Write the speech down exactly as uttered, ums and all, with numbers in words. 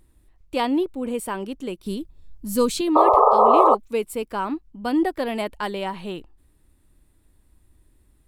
त्यांनी पुढे सांगितले की, जोशीमठ औली रोपवेचे काम बंद करण्यात आले आहे.